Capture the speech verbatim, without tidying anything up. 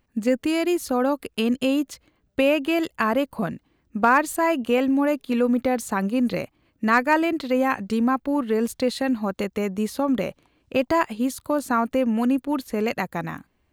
ᱡᱟᱹᱛᱤᱭᱟᱹᱨᱤ ᱥᱚᱲᱚᱠ N H ᱯᱮᱜᱮᱞ ᱟᱨᱮ ᱠᱷᱚᱱ ᱵᱟᱨᱥᱟᱭ ᱜᱮᱞ ᱢᱚᱲᱮ ᱠᱤᱞᱳᱢᱤᱴᱟᱨ ᱥᱟᱹᱜᱤᱧ ᱨᱮ ᱱᱟᱜᱟᱞᱮᱱᱰ ᱨᱮᱭᱟᱜ ᱰᱤᱢᱟᱯᱩᱨ ᱨᱮᱞ ᱥᱴᱮᱥᱚᱱ ᱦᱚᱛᱮᱛᱮ ᱫᱤᱥᱚᱢ ᱨᱮ ᱮᱴᱟᱜ ᱦᱤᱸᱥ ᱠᱚ ᱥᱟᱣᱛᱮ ᱢᱚᱱᱤᱯᱩᱨ ᱥᱮᱞᱮᱫ ᱟᱠᱟᱱᱟ ᱾